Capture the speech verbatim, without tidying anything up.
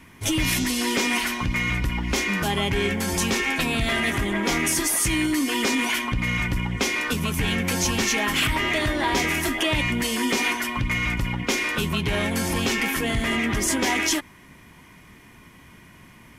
Give me, but I didn't do anything wrong, so sue me. If you think I changed your happy life, forget me. If you don't think a friend is right,